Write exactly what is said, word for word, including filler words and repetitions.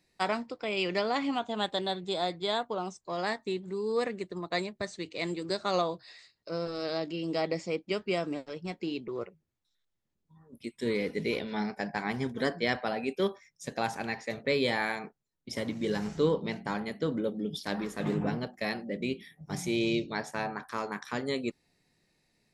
Sekarang tuh kayak ya udahlah hemat-hemat energi aja, pulang sekolah tidur gitu. Makanya pas weekend juga kalau eh, lagi nggak ada side job ya milihnya tidur. Gitu ya. Jadi emang tantangannya berat ya, apalagi tuh sekelas anak S M P yang bisa dibilang tuh mentalnya tuh belum belum stabil stabil banget kan. Jadi masih masa nakal nakalnya gitu.